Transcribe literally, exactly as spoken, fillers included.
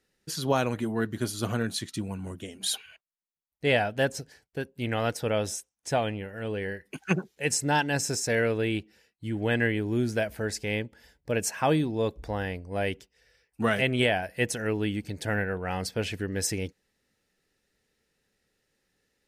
This is why I don't get worried, because there's one hundred sixty-one more games. Yeah, that's that. You know, that's what I was telling you earlier. It's not necessarily you win or you lose that first game, but it's how you look playing. Like, right. And yeah, it's early. You can turn it around, especially if you're missing a